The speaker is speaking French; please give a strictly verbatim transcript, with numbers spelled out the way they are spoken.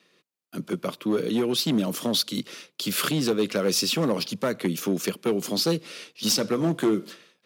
un peu partout ailleurs aussi, mais en France qui, qui frise avec la récession. Alors je ne dis pas qu'il faut faire peur aux Français, je dis simplement que